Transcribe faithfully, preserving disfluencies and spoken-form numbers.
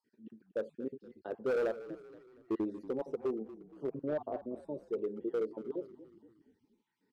du passionné qui adore la course. Et justement, ça peut, pour moi, à mon sens, c'est les meilleures ambiances.